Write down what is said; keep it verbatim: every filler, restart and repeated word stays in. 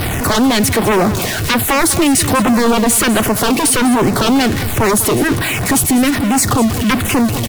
grønlandske rødder, har forskningsgruppeleder ved Center for Folkesundhed i Grønland på S D U, Christina Viskum Lütken